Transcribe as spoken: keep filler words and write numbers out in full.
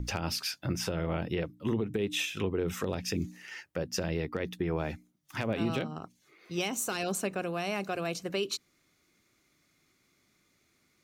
tasks. And so, uh, yeah, a little bit of beach, a little bit of relaxing, but uh, yeah, great to be away. How about uh, you, Jo? Yes, I also got away. I got away to the beach.